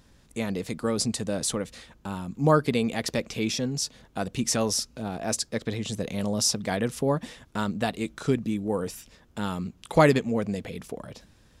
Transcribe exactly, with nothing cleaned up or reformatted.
And if it grows into the sort of um, marketing expectations, uh, the peak sales uh, expectations that analysts have guided for, um, that it could be worth um, quite a bit more than they paid for it.